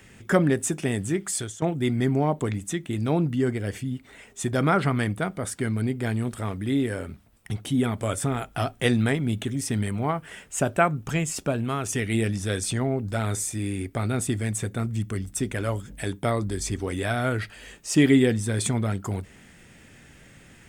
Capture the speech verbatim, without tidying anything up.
Comme le titre l'indique, ce sont des mémoires politiques et non de biographies. C'est dommage en même temps parce que Monique Gagnon-Tremblay, euh, qui, en passant, a elle-même écrit ses mémoires, s'attarde principalement à ses réalisations dans ses, pendant ses vingt-sept ans de vie politique. Alors, elle parle de ses voyages, ses réalisations dans le contexte.